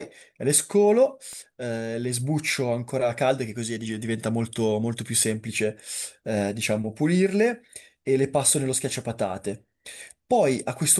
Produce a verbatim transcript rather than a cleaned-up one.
le scolo, eh, le sbuccio ancora calde, che così di- diventa molto, molto più semplice, eh, diciamo, pulirle, e le passo nello schiacciapatate. Poi a questo